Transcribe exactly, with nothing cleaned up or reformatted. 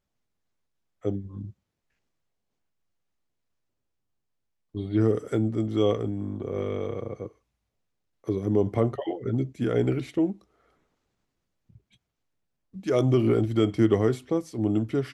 Ähm, also die endet in dieser, in, äh, also einmal in Pankow endet die eine Richtung, die andere entweder in Theodor-Heuss-Platz am Olympiastadion.